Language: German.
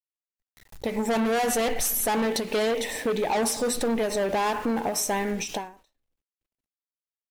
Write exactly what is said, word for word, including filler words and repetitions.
Der Gouverneur selbst sammelte Geld für die Ausrüstung der Soldaten aus seinem Staat.